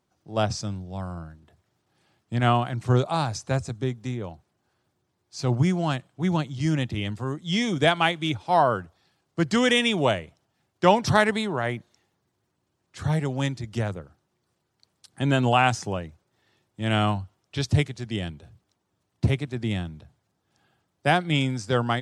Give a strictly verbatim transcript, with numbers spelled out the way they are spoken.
lesson learned. You know, and for us, that's a big deal. So we want we want unity. And for you, that might be hard, but do it anyway. Don't try to be right. Try to win together. And then lastly, you know, just take it to the end. Take it to the end. That means there might